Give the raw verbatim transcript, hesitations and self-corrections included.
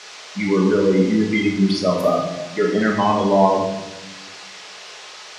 You were really, you were beating yourself up. Your inner monologue